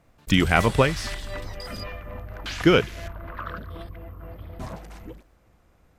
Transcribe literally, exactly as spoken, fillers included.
Do you have a place? Good.